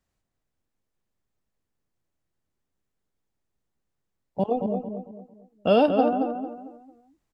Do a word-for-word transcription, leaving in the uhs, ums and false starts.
Oh, aham.